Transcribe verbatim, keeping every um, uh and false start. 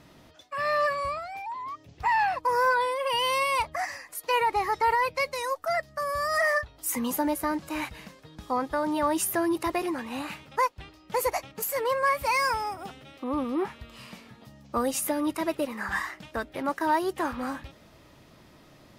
ステラで働いててよかった。すみそめさんって本当に美味しそうに食べるのね。え、す、すみません。うんうん。美味しそうに食べてるのはとっても可愛いと思う。